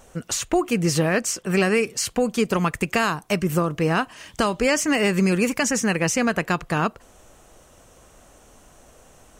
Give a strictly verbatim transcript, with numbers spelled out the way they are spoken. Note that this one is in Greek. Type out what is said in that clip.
spooky desserts, δηλαδή spooky τρομακτικά επιδόρπια, τα οποία δημιουργήθηκαν σε συνεργασία με τα Cup Cup.